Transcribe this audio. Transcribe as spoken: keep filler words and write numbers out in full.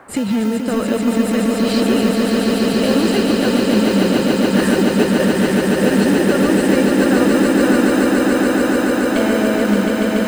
Sim, Hamilton, eu comecei a assistir. Eu não sei porque eu não tenho. Eu juro que eu não sei porque eu tava gostando. É...